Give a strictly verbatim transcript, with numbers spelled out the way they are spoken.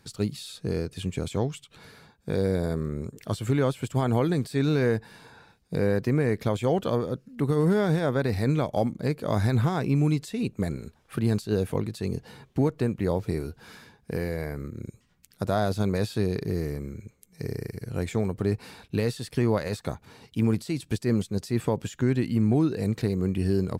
stris. Øh, det synes jeg er sjovest. Øh, og selvfølgelig også, hvis du har en holdning til øh, øh, det med Claus Hjort, og, og du kan jo høre her, hvad det handler om, ikke? Og han har immunitet, manden, fordi han sidder i Folketinget. Burde den blive ophævet? Øh, og der er altså en masse øh, øh, reaktioner på det. Lasse skriver Asger, immunitetsbestemmelsen er til for at beskytte imod anklagemyndigheden og